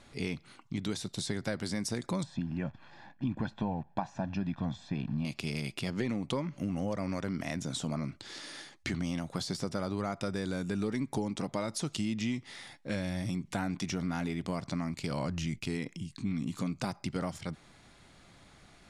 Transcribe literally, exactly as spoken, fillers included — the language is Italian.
e i due sottosegretari di Presidenza del Consiglio in questo passaggio di consegne che, che è avvenuto un'ora, un'ora e mezza, insomma non, più o meno questa è stata la durata del, del loro incontro a Palazzo Chigi. Eh, in tanti giornali riportano anche oggi che i, i contatti però fra